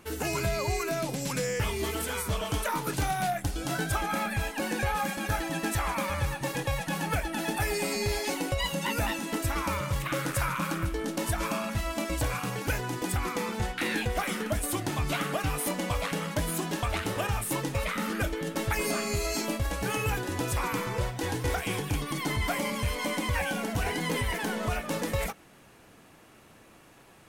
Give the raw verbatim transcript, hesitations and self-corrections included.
Hule, hule, hule.